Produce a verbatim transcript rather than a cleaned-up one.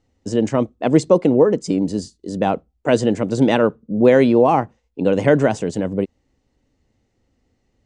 President Trump, every spoken word, it seems, is, is about President Trump. Doesn't matter where you are. You can go to the hairdressers and everybody